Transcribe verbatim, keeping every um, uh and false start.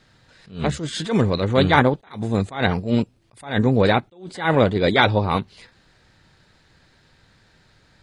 他说是这么说的，说亚洲大部分发展工发展中国家都加入了这个亚投行。